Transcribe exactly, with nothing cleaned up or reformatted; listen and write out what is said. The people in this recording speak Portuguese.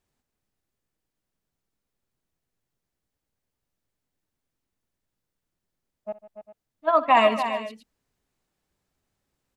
Não, cara, tipo,